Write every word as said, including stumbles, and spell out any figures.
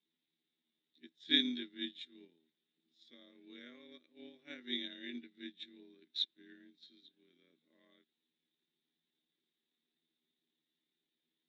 It's individual. So we're all, all having our individual experiences with it.